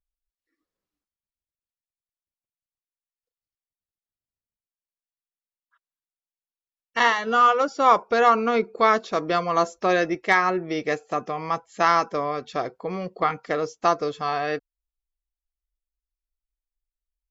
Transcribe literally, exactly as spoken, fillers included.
Eh, no, lo so, però noi qua ci abbiamo la storia di Calvi che è stato ammazzato, cioè comunque anche lo Stato c'ha